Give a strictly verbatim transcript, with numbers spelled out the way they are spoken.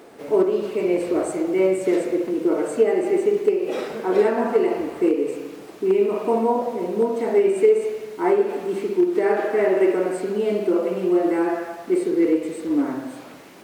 orígenes o ascendencias étnico-raciales, es decir, que hablamos de las mujeres y vemos cómo muchas veces hay dificultad para el reconocimiento en igualdad de sus derechos humanos.